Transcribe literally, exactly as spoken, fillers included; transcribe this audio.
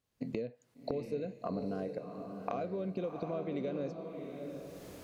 කෝසල අමරනායක ආයුබෝවන් කියලා ඔබතුමාව පිළිගන්නවා